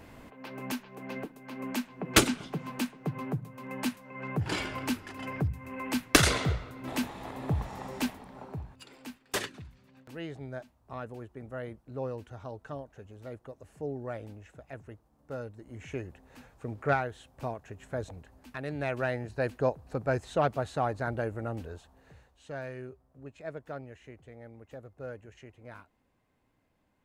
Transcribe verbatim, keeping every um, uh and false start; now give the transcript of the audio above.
The reason that I've always been very loyal to Hull cartridge is they've got the full range for every bird that you shoot, from grouse, partridge, pheasant. And in their range they've got for both side-by-sides and over and unders. So whichever gun you're shooting and whichever bird you're shooting at,